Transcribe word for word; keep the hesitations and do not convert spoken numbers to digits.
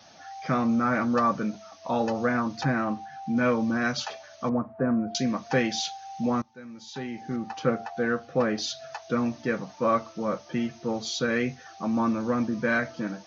Come night, I'm robbing all around town. No mask, I want them to see my face. Want them to see who took their place. Don't give a fuck what people say. I'm on the run, be back in a